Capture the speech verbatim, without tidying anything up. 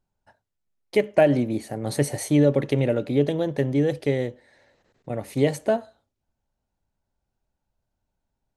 ¿Qué tal Ibiza? No sé si ha sido, porque mira, lo que yo tengo entendido es que, bueno, fiesta,